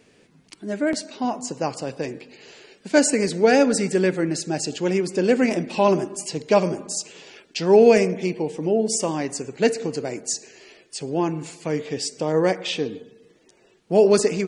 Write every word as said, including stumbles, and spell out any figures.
And there are various parts of that, I think. The first thing is, where was he delivering this message? Well, he was delivering it in Parliament, to governments, drawing people from all sides of the political debates to one focused direction. What was it he